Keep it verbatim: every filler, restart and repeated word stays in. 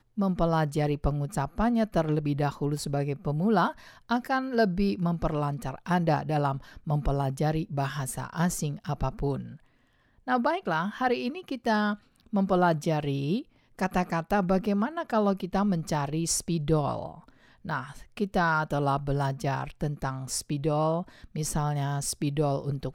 Mempelajari pengucapannya terlebih dahulu sebagai pemula akan lebih memperlancar Anda dalam mempelajari bahasa asing apapun. Nah, baiklah, hari ini kita mempelajari kata-kata bagaimana kalau kita mencari spidol. Nah, kita telah belajar tentang spidol, misalnya spidol untuk